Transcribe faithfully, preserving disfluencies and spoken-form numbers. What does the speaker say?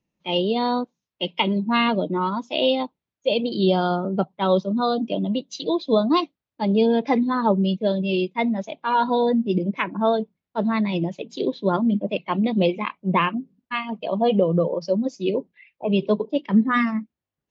cái, ơ, cái cành hoa của nó sẽ dễ bị, ờ, gập đầu xuống hơn, kiểu, nó bị trĩu xuống ấy. Còn như thân hoa hồng bình thường thì thân nó sẽ to hơn thì đứng thẳng hơn, còn hoa này nó sẽ trĩu xuống, mình có thể cắm được mấy dạng dáng hoa, kiểu, hơi đổ đổ xuống một xíu, tại vì tôi cũng thích cắm hoa.